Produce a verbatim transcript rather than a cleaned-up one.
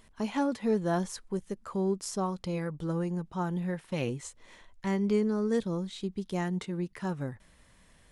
I held her thus with the cold salt air blowing upon her face, and in a little she began to recover.